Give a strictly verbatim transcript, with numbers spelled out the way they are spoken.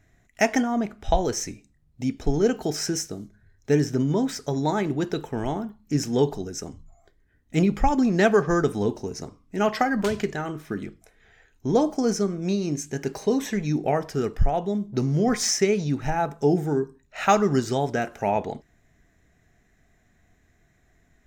Economic policy, the political system that is the most aligned with the Quran, is localism. And you probably never heard of localism, and I'll try to break it down for you. Localism means that the closer you are to the problem, the more say you have over how to resolve that problem.